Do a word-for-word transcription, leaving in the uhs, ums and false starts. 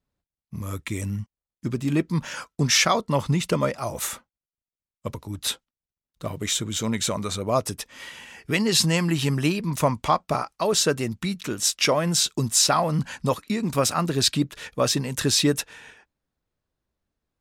Morgen über die Lippen und schaut noch nicht einmal auf. Aber gut, da habe ich sowieso nichts anderes erwartet. Wenn es nämlich im Leben vom Papa außer den Beatles, Joints und Zaun noch irgendwas anderes gibt, was ihn interessiert,